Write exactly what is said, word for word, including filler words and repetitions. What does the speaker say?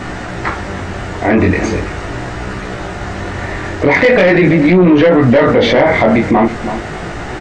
عند الإنسان. الحقيقة هذه الفيديو مجرد دردشة حبيت معكم